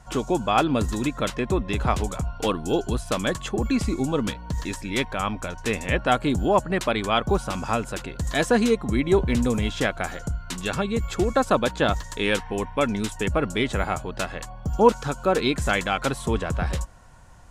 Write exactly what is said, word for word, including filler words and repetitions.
बच्चों को बाल मजदूरी करते तो देखा होगा, और वो उस समय छोटी सी उम्र में इसलिए काम करते हैं ताकि वो अपने परिवार को संभाल सके। ऐसा ही एक वीडियो इंडोनेशिया का है, जहां ये छोटा सा बच्चा एयरपोर्ट पर न्यूज़पेपर बेच रहा होता है और थककर एक साइड आकर सो जाता है।